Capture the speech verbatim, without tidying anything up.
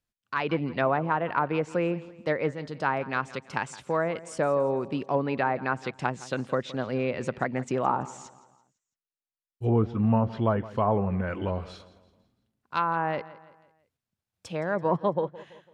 I didn't know I had it, obviously. There isn't a diagnostic test for it, so the only diagnostic test, unfortunately, is a pregnancy loss. What was the month like following that loss? Uh, terrible.